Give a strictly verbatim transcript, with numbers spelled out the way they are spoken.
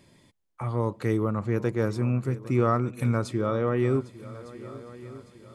Ah, ok, bueno, fíjate que hacen un festival en la ciudad de Valledupar